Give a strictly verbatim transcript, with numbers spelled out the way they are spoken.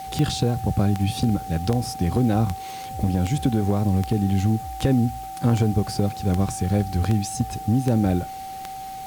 Kircher pour parler du film La danse des renards qu'on vient juste de voir, dans lequel il joue Camille, un jeune boxeur qui va voir ses rêves de réussite mis à mal.